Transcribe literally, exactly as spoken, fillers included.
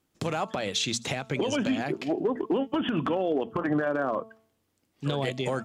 put out by it. She's tapping what his back. He, what, what was his goal of putting that out? No or, idea. Or